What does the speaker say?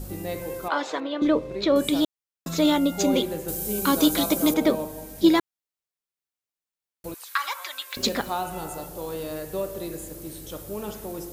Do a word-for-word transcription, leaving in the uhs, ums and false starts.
ఆ సమయంలో చోటు ఆశ్రయాన్నిచ్చింది. అదే కృతజ్ఞతతో ఇలా అలా తుని పిచ్చుక